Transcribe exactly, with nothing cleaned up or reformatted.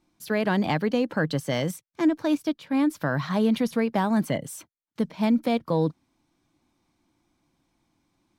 rate on everyday purchases, and a place to transfer high interest rate balances. The PenFed Gold